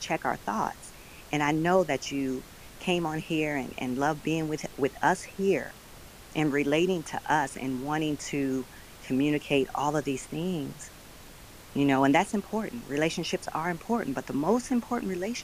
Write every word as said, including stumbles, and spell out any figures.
check our thoughts. And I know that you came on here and, and love being with, with us here and relating to us and wanting to communicate all of these things, you know, and that's important. Relationships are important, but the most important relationship